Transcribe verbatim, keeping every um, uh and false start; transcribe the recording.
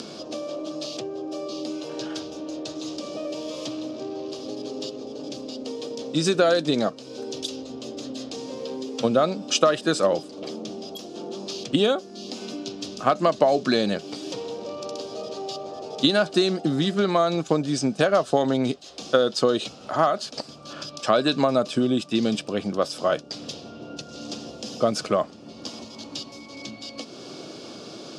Diese drei Dinger. Und dann steigt es auf. Hier hat man Baupläne. Je nachdem, wie viel man von diesem Terraforming-Zeug äh, hat, schaltet man natürlich dementsprechend was frei. Ganz klar.